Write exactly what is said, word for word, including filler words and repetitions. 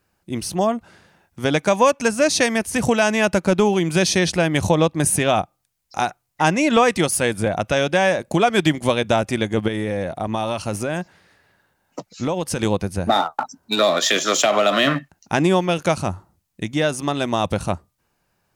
עם שמאל, ולקוות לזה שהם יצליחו להניע את הכדור עם זה שיש להם יכולות מסירה. אני לא הייתי עושה את זה, אתה יודע, כולם יודעים כבר את דעתי לגבי uh, המערך הזה, לא רוצה לראות את זה. מה? לא, שיש שלושה בלמים? אני אומר ככה, הגיע הזמן למהפכה.